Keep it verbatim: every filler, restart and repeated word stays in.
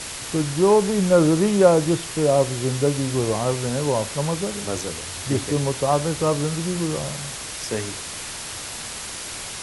तो जो भी नज़रिया जिस पे आप ज़िंदगी गुजार रहे हैं वो आपका मज़हब है, मज़हब है जिसके मुताबिक आप ज़िंदगी गुजार रहे हैं। सही।